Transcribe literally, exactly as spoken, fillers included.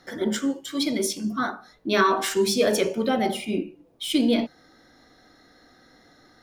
可能出出现的情况，你要熟悉，而且不断的去训练。